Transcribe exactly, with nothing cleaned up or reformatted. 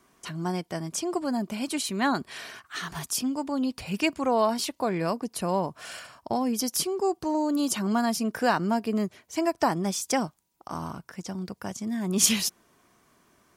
장만했다는 친구분한테 해주시면 아마 친구분이 되게 부러워하실걸요. 그쵸? 어, 이제 친구분이 장만하신 그 안마기는 생각도 안 나시죠? 어, 그 정도까지는 아니실 수